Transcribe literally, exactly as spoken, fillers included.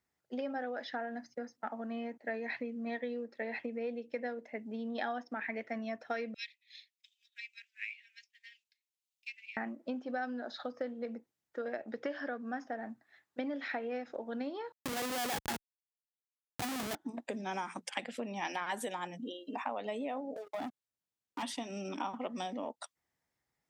ليه ما أروّقش على نفسي وأسمع أغنية تريّح لي دماغي وتريّح لي بالي كده وتهدّيني أو أسمع حاجة تانية تهيبر معاها مثلًا كده يعني، أنتِ بقى من الأشخاص اللي بت بتهرب مثلًا من الحياة في أغنية والّا لأ؟ أنا لأ، ممكن إن أنا أحُط حاجة في ودني أنعزل عن اللي حواليّا و عشان أهرب من الواقع.